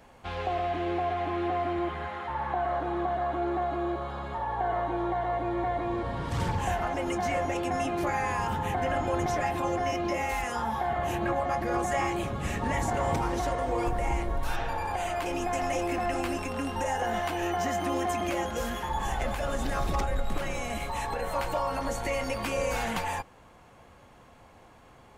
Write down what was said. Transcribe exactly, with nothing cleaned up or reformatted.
I'm in the gym making me proud, then I'm on the track holding it down. Know where my girls at? Let's go out and show the world that anything they could do, we could do better. Just do it together. And fellas, not part of the plan, but if I fall, I'ma stand again.